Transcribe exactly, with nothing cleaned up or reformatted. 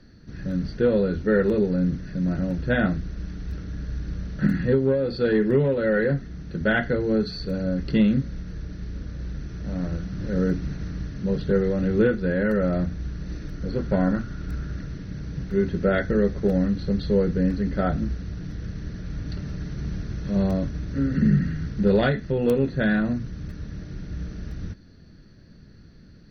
and still is very little in, in my hometown. It was a rural area. Tobacco was uh, king. Uh, there were, most everyone who lived there uh, was a farmer. Grew tobacco or corn, some soybeans and cotton. Uh, delightful little town.